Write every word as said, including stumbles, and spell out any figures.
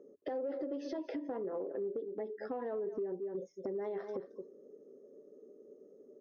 Gelwir dyfeisiau cyfrannol yn feicorolyddion systemau a chyfrwng.